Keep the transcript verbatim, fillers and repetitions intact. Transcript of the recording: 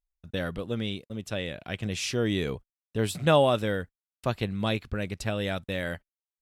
there, but let me let me tell you, I can assure you, there's no other fucking Mike Brigatelli out there